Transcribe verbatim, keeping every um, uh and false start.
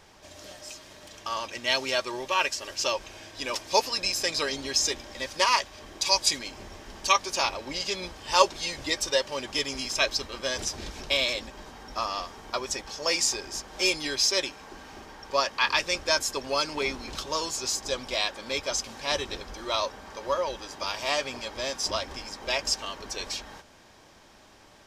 Yes. Um, and now we have the robotics center. So, you know, hopefully these things are in your city. And if not, talk to me. Talk to Ty. We can help you get to that point of getting these types of events and, uh, I would say, places in your city. But I, I think that's the one way we close the STEM gap and make us competitive throughout the world is by having events like these VEX competitions.